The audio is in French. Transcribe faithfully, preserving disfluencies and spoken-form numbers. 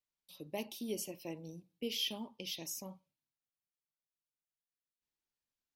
Baqi et sa famille, pêchant et chassant.